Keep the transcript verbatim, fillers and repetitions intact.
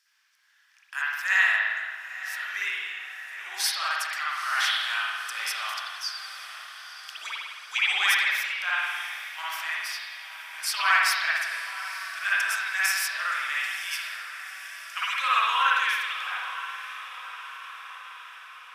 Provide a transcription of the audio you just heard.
And then, for me, it all started to come crashing down in the days afterwards. We, we always get feedback on things, and so I expected it, but that doesn't necessarily make it easier. And we got a lot of good feedback.